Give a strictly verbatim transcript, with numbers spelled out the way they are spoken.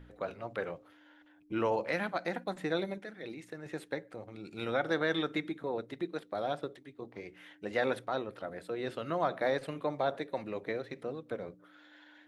cual, ¿no? Pero lo era, ba- era considerablemente realista en ese aspecto. En lugar de ver lo típico, típico espadazo, típico que le- ya la espada lo atravesó y eso, no, acá es un combate con bloqueos y todo, pero